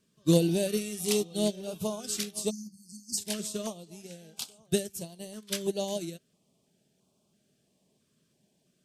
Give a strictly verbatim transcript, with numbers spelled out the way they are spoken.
گل بریزید نقل پاشید شادیش شادیه به تن مولای